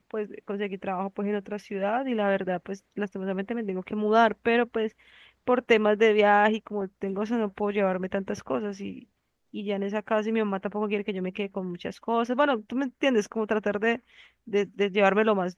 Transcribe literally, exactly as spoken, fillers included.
pues conseguí trabajo pues en otra ciudad y la verdad pues lastimosamente me tengo que mudar, pero pues por temas de viaje y como tengo, o sea, no puedo llevarme tantas cosas y, y ya en esa casa y mi mamá tampoco quiere que yo me quede con muchas cosas. Bueno, tú me entiendes, como tratar de, de, de llevarme lo más